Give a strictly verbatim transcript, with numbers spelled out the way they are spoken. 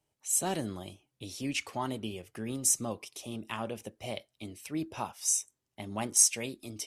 Suddenly, a huge quantity of green smoke came out of the pit in three puffs, and went straight into